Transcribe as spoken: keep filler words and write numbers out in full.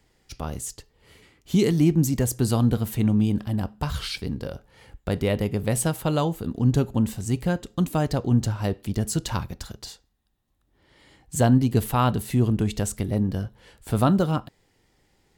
speist. Hier erleben sie das besondere Phänomen einer Bachschwinde, bei der der Gewässerverlauf im Untergrund versickert und weiter unterhalb wieder zutage tritt. Sandige Pfade führen durch das Gelände, für Wanderer